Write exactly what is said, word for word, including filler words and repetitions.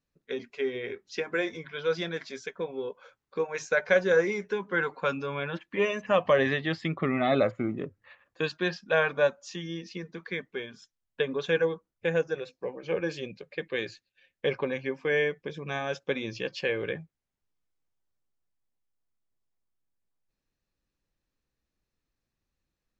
El que siempre incluso hacían el chiste como, como está calladito, pero cuando menos piensa aparece Justin con una de las suyas. Entonces, pues la verdad sí siento que pues tengo cero quejas de los profesores, siento que pues el colegio fue pues una experiencia chévere.